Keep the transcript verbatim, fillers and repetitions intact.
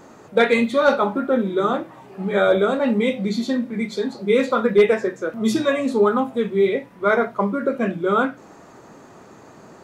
that ensure a computer learn uh, learn and make decision predictions based on the data sets. Machine learning is one of the way where a computer can learn